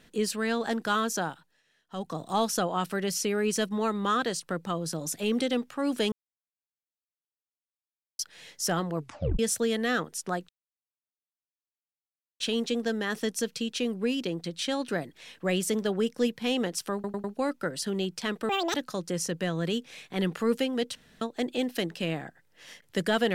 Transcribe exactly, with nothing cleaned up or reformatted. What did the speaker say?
Israel and Gaza. Hochul also offered a series of more modest proposals aimed at improving. Some were previously announced, like changing the methods of teaching reading to children, raising the weekly payments for workers who need temporary medical disability, and improving maternal and infant care. The governor